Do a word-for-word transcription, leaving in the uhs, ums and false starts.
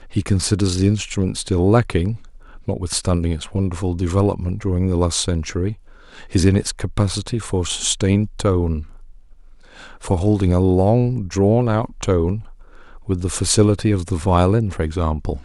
He considers the instrument still lacking, notwithstanding its wonderful development during the last century, is in its capacity for sustained tone, for holding a long, drawn-out tone with the facility of the violin, for example.